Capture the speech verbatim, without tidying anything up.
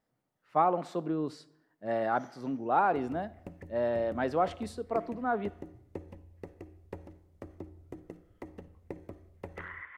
falam sobre os é, hábitos angulares, né? É, mas eu acho que isso é para tudo na vida.